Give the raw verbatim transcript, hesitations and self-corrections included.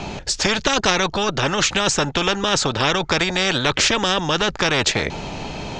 સ્થિરતા કારકો ધનુષના સંતુલનમાં સુધારો કરીને લક્ષ્યમાં મદદ કરે છે.